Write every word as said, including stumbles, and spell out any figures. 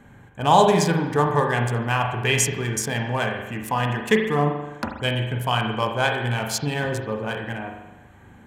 And all these different drum programs are mapped basically the same way. If you find your kick drum, then you can find above that you're going to have snares, above that you're going to have